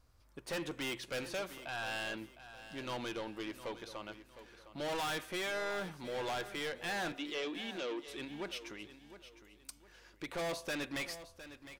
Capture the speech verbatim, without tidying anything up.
They tend to be expensive, and you normally don't really focus on it. More life here, more life here, and the AoE nodes in Witch Tree. Because then it makes